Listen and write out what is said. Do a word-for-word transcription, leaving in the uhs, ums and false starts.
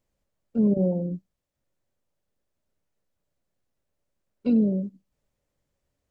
Ừ. Ừ.